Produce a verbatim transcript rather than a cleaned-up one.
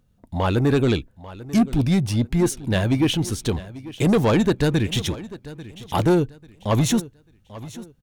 മലനിരകളിൽ ഈ പുതിയ G P S navigation system എന്നെ വഴി തെറ്റാതെ രക്ഷിച്ചു. അത് അവിശ്വസ്